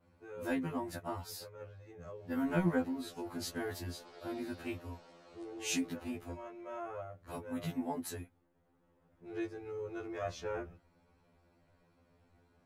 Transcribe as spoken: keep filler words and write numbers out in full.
They belong to us. There are no rebels or conspirators, only the people. Shoot the people. But we didn't want to.